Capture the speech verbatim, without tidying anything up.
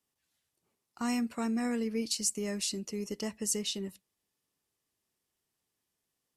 Iron primarily reaches the ocean through the deposition of